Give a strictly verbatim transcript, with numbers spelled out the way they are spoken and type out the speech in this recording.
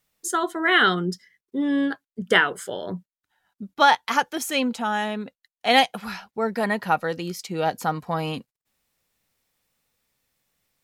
himself around. Mm, doubtful. But at the same time, and I, we're going to cover these two at some point.